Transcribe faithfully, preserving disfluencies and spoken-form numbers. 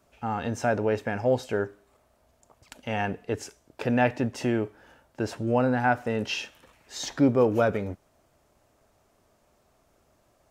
uh, inside the waistband holster, and it's connected to this one and a half inch scuba webbing.